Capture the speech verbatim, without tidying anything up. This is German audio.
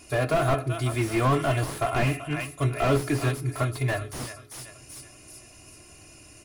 Später hatten die Vision eines vereinten und ausgesöhnten Kontinents.